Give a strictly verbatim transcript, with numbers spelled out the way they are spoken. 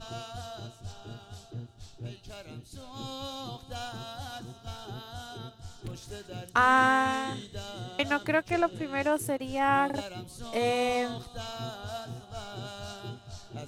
پیکرم سوخته است پشت در Ah, bueno, creo que lo primero sería eh,